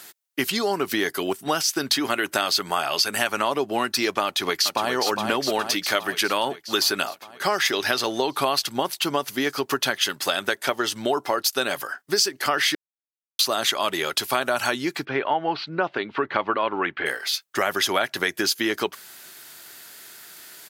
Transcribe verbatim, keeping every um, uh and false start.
If you own a vehicle with less than two hundred thousand miles and have an auto warranty about to expire, about to expire or no expire, warranty expire, coverage expire, at all, expire, listen up. expire. CarShield has a low-cost month-to-month vehicle protection plan that covers more parts than ever. Visit CarShield slash audio to find out how you could pay almost nothing for covered auto repairs. Drivers who activate this vehicle